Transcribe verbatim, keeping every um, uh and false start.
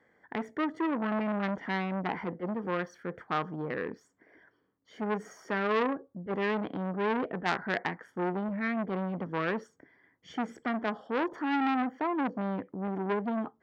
I spoke to a woman one time that had been divorced for twelve years. She was so bitter and angry about her ex leaving her and getting a divorce. She spent the whole time on the phone with me reliving